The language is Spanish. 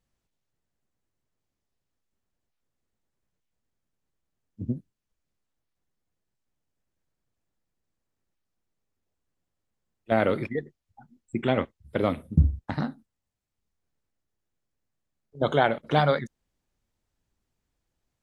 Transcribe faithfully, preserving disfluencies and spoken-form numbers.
Ujú. Claro, y fíjate- sí, claro, perdón. Ajá. No, claro, claro.